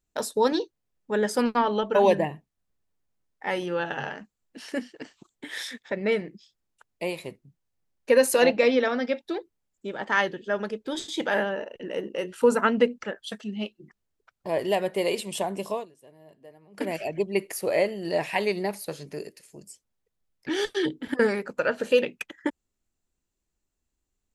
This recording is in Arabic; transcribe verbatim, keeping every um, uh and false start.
أسواني ولا صنع الله هو إبراهيم؟ ده. أيوة. فنان. اي خدمه. كده السؤال اه الجاي لو أنا جبته يبقى تعادل، لو ما جبتوش يبقى ال- ال- الفوز عندك بشكل نهائي. آه، لا ما تلاقيش، مش عندي خالص. انا ده انا ممكن اجيب لك سؤال حلل نفسه عشان ت- تفوزي. كتر ألف خيرك.